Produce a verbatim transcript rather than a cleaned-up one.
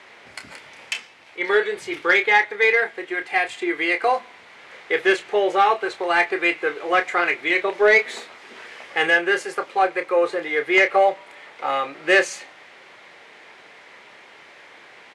emergency brake activator that you attach to your vehicle. If this pulls out, this will activate the electronic vehicle brakes. And then this is the plug that goes into your vehicle. Um, this